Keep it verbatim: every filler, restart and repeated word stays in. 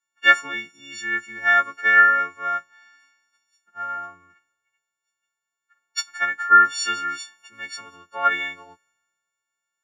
definitely easier if you have a pair of uh, um, kind of curved scissors to make some of those body angles.